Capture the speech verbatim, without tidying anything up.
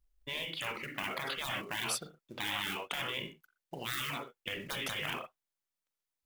et qui occupe la quatrième place dans la Tally World et Bethesda.